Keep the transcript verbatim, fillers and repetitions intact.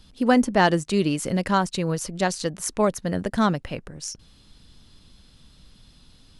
He went about his duties in a costume which suggested the sportsman of the comic papers.